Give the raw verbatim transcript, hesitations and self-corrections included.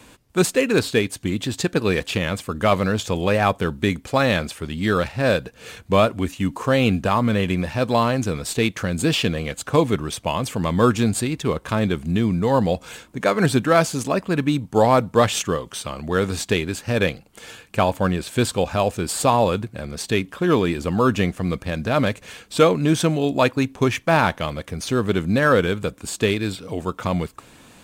The State of the State speech is typically a chance for governors to lay out their big plans for the year ahead. But with Ukraine dominating the headlines and the state transitioning its COVID response from emergency to a kind of new normal, the governor's address is likely to be broad brushstrokes on where the state is heading. California's fiscal health is solid, and the state clearly is emerging from the pandemic, so Newsom will likely push back on the conservative narrative that the state is overcome with